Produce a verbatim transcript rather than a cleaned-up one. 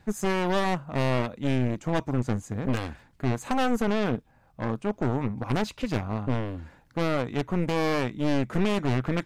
스와 어, 이 종합부동산세 네. 그 상한선을 어, 조금 완화시키자. 음. 그러니까 예컨대 이 금액을 금액